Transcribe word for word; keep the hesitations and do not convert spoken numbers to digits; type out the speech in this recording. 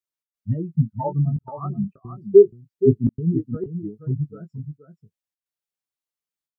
Now you can call them unconscious too. It's an integration, progressive, progressive.